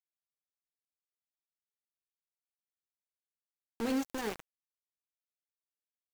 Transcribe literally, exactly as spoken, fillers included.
Мы не знаем.